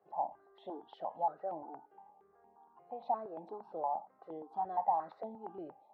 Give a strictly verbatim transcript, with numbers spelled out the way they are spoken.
统是首要任务。飞沙研究所指加拿大生育率